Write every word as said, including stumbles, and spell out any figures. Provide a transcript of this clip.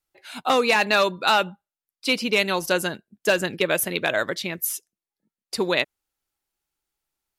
oh yeah, no, uh, J T Daniels doesn't doesn't give us any better of a chance to win.